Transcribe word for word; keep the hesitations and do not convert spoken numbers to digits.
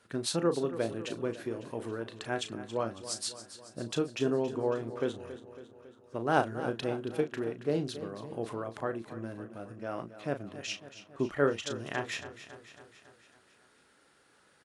considerable advantage at Wakefield over a detachment of Royalists, and took General Goring prisoner. The latter obtained a victory at Gainsborough over a party commanded by the gallant Cavendish, who perished in the action.